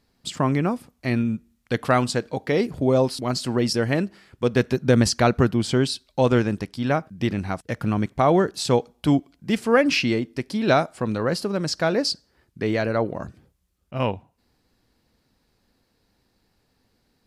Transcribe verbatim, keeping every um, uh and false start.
strong enough. And the Crown said, okay, who else wants to raise their hand? But the, the mezcal producers, other than tequila, didn't have economic power. So to differentiate tequila from the rest of the mezcales, they added a worm. Oh.